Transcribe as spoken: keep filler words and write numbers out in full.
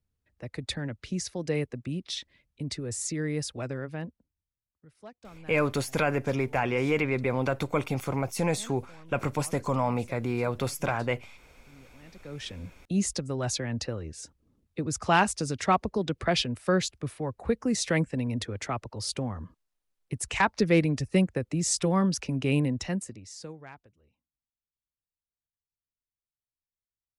that could turn a peaceful day at the beach into a serious weather event? E Autostrade per l'Italia. Ieri vi abbiamo dato qualche informazione sulla proposta economica di Autostrade. Atlantic Ocean, east of the Lesser Antilles. It was classed as a tropical depression first before quickly strengthening into a tropical storm. It's captivating to think that these storms can gain intensity so rapidly.